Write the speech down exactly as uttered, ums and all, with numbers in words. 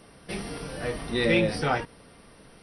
I yeah. think so.